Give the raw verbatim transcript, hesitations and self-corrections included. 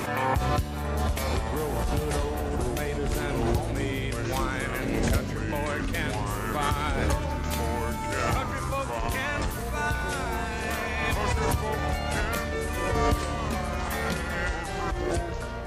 Grow good old tomatoes and homemade wine, and country boy can provide. Country folk can provide. Country folk can provide.